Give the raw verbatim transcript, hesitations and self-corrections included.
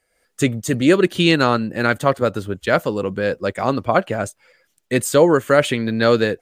to, to be able to key in on, and I've talked about this with Jeff a little bit, like on the podcast, it's so refreshing to know that